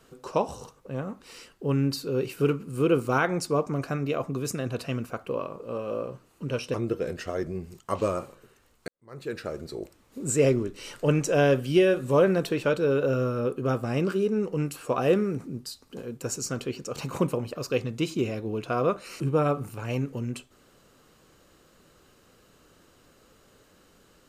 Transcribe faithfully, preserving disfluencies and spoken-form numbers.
Koch, ja, und äh, ich würde, würde wagen zu behaupten, man kann dir auch einen gewissen Entertainment-Faktor äh, unterstellen. Andere entscheiden, aber manche entscheiden so. Sehr gut. Und äh, wir wollen natürlich heute äh, über Wein reden und vor allem, und, äh, das ist natürlich jetzt auch der Grund, warum ich ausgerechnet dich hierher geholt habe, über Wein und